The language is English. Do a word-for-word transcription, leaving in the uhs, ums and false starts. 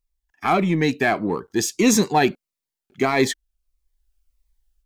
How do you make that work? This isn't like guys